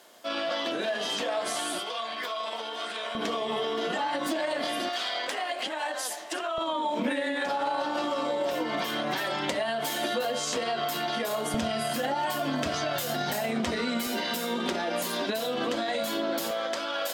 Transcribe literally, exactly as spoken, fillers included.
There's just one golden road that takes the catch through me out. And if a ship goes missing, ain't me who gets the blame.